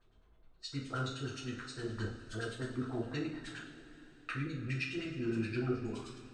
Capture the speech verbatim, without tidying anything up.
C'est pas ce que je fais, à la fête de comté, puis duché de Genevois.